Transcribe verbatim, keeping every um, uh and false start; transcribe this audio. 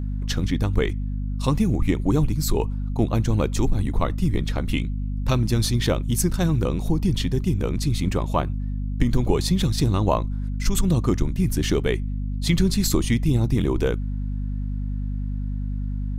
城市单位，航天五院五幺零所共安装了九百余块电源产品，他们将新上一次太阳能或电池的电能进行转换，并通过新上线缆网输送到各种电子设备，形成其所需电压电流的